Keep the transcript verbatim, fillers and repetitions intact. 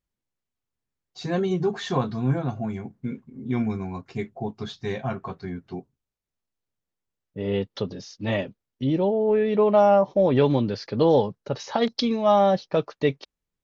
ちなみに読書はどのような本を読むのが傾向としてあるかというと、えーっとですね、いろいろな本を読むんですけど、ただ最近は比較的